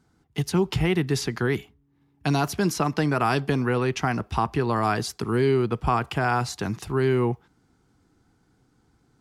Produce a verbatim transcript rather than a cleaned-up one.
it's okay to disagree. And that's been something that I've been really trying to popularize through the podcast and through